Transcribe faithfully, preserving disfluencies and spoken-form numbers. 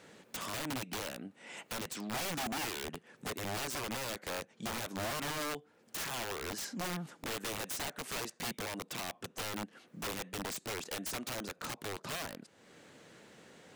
time and again, and it's really weird that in Mesoamerica you have literal towers yeah. where they had sacrificed people on the top, but then they had been dispersed, and sometimes a couple of times.